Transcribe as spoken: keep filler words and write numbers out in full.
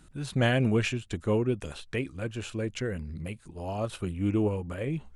This man wishes to go to the state legislature and make laws for you to obey?